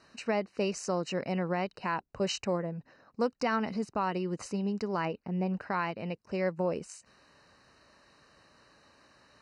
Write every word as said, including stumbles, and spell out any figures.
red-faced soldier in a red cap pushed toward him, looked down at his body with seeming delight, and then cried in a clear voice,